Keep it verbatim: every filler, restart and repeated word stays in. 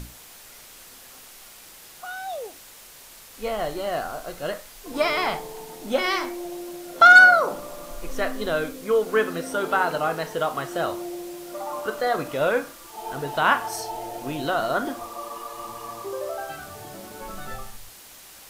Oh! Yeah, yeah, I, I got it. Yeah! Yeah! Oh! Except, you know, your rhythm is so bad that I mess it up myself. But there we go. And with that, we learn...